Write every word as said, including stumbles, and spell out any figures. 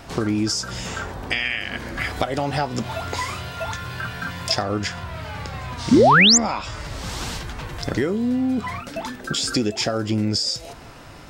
pretties. Eh, but I don't have the charge. Yeah. There we go. Let's just do the chargings.